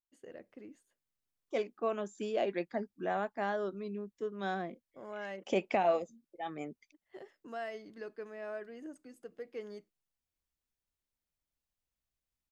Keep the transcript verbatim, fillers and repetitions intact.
Será Chris. Que él conocía y recalculaba cada dos minutos, mae. Mae, Qué caos, sinceramente. mae, lo que me daba risa es que usted pequeñito